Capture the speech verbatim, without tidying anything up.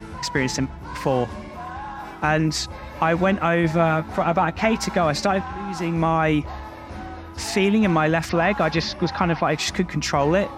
experienced him before. And I went over, for about a K to go, I started losing my feeling in my left leg. I just was kind of like, just couldn't control it.